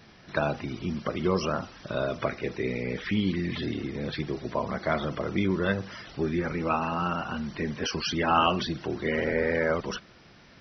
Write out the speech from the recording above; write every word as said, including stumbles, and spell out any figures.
imperiosa eh, perquè té fills i necessita ocupar una casa per viure, podria arribar a ententes socials i poder pues,